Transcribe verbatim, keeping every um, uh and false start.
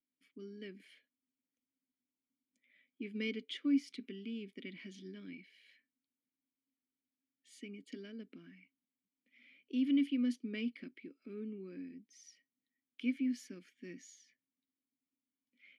will live. You've made a choice to believe that it has life. Sing it a lullaby. Even if you must make up your own words, give yourself this.